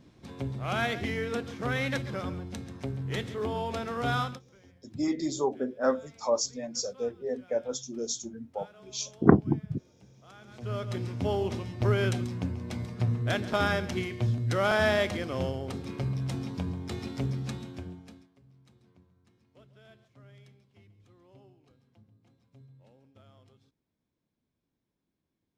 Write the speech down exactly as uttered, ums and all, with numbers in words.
I hear the train a-comin', it's rolling around. The gate is open every Thursday and Saturday and caters to the student population. I'm stuck in Folsom Prison and time keeps dragging on.